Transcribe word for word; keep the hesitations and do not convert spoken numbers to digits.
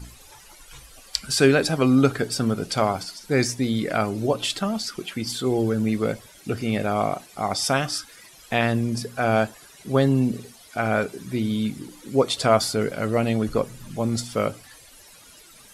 So let's have a look at some of the tasks. There's the uh, watch task, which we saw when we were looking at our, our S A S. And uh, when uh, the watch tasks are, are running, we've got ones for